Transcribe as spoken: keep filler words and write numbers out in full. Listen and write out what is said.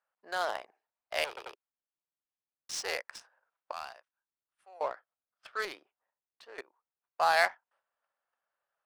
nine, eight, six, five, four, three, two, fire.